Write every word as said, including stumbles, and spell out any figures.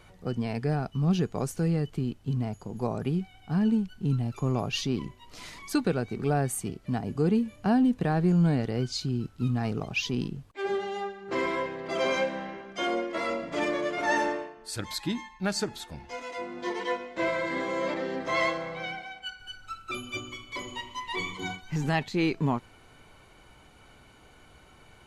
Od njega može postojati i neko gori, ali i neko lošiji. Superlativ glasi najgori, ali pravilno je reći i najlošiji. Srpski na srpskom. Znači, mo...